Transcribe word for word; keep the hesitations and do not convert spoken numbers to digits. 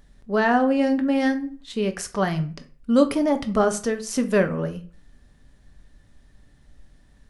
"Well, young man," she exclaimed, looking at Buster severely,